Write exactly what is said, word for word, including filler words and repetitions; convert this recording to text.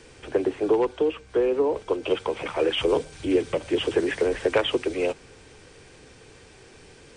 setenta y cinco votos, pero con tres concejales solo, y el Partido Socialista en este caso tenía